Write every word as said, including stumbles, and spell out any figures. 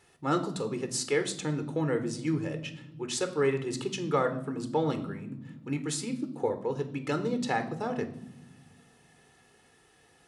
My Uncle Toby had scarce turned the corner of his yew hedge, which separated his kitchen garden from his bowling green, when he perceived the corporal had begun the attack without him.